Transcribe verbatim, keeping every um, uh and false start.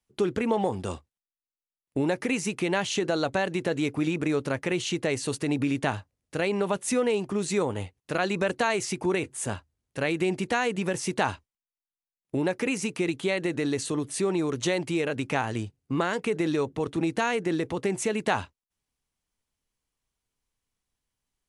Il primo mondo. Una crisi che nasce dalla perdita di equilibrio tra crescita e sostenibilità, tra innovazione e inclusione, tra libertà e sicurezza, tra identità e diversità. Una crisi che richiede delle soluzioni urgenti e radicali, ma anche delle opportunità e delle potenzialità.